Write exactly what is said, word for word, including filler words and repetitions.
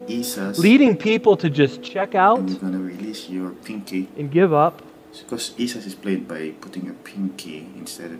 Jesus, leading people to just check out and, you're gonna release your pinky and give up. Because Jesus is played by putting your pinky instead of